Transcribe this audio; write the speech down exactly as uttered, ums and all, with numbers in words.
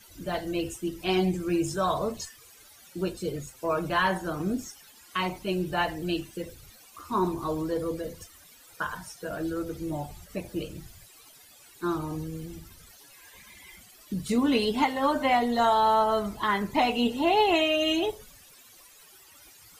that makes the end result, which is orgasms, I think that makes it come a little bit faster, a little bit more quickly. Um, Julie, hello there, love. And Peggy, hey.